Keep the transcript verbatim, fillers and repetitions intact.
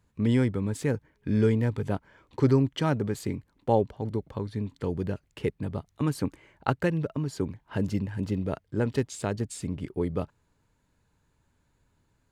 ꯃꯤꯑꯣꯏꯕ ꯃꯁꯦꯜ ꯂꯣꯏꯅꯕꯗ ꯈꯨꯗꯣꯡꯆꯥꯗꯕꯁꯤꯡ ꯄꯥꯎ ꯐꯥꯎꯗꯣꯛ ꯐꯥꯎꯖꯤꯟ ꯇꯧꯕꯗ ꯈꯦꯠꯅꯕ ꯑꯃꯁꯨꯡ ꯑꯀꯟꯕ ꯑꯃꯁꯨꯡ ꯍꯟꯖꯤꯟ ꯍꯟꯖꯤꯟꯕ ꯂꯝꯆꯠ ꯁꯥꯖꯠꯁꯤꯡꯒꯤ ꯑꯣꯏꯕ